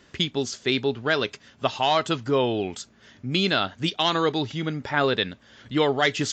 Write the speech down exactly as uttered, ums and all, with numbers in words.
people's fabled relic, the heart of gold. Mina, the honorable human paladin, your righteous